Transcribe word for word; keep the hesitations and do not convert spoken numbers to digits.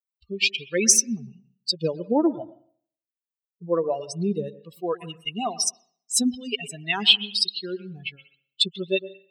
push to raise some money to build a border wall. The border wall is needed, before anything else, simply as a national security measure to prevent